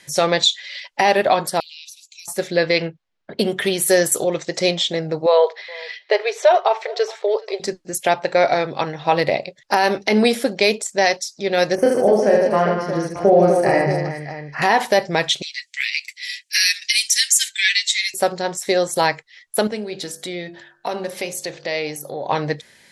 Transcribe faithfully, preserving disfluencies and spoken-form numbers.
so much added onto our lives, cost of living increases, all of the tension in the world, that we so often just fall into this trap to go home on holiday. Um, and we forget that, you know, this is also a time to just pause and, and have that much needed break. Um, and in terms of gratitude, it sometimes feels like something we just do on the festive days or on the